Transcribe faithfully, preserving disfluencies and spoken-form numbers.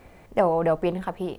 เดี๋ยวเดี๋ยวปริ้นค่ะพี่